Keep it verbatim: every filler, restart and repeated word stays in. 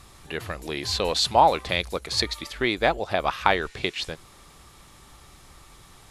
differently. So a smaller tank like a sixty-three, that will have a higher pitch than